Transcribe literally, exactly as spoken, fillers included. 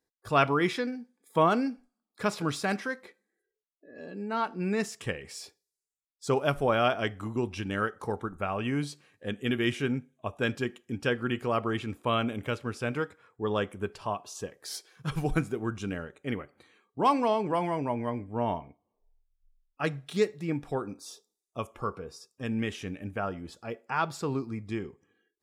Collaboration? Fun? Customer-centric? Uh, not in this case. So F Y I, I Googled generic corporate values, and innovation, authentic, integrity, collaboration, fun, and customer-centric were like the top six of ones that were generic. Anyway, wrong, wrong, wrong, wrong, wrong, wrong, wrong. I get the importance of purpose and mission and values. I absolutely do.